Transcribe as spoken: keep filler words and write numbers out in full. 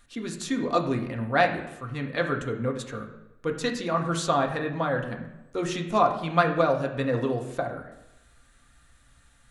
She was too ugly and ragged for him ever to have noticed her, but Titty on her side had admired him, though she thought he might well have been a little fatter.